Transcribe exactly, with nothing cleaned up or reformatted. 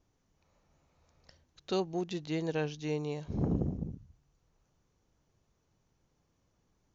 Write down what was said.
кто будет день рождения